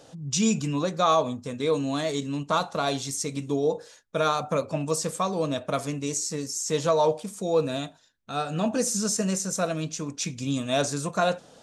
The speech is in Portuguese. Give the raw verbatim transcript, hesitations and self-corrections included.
digno, legal, entendeu? Não é, ele não tá atrás de seguidor para, como você falou, né? Para vender se- seja lá o que for, né? Ah, não precisa ser necessariamente o tigrinho, né? Às vezes o cara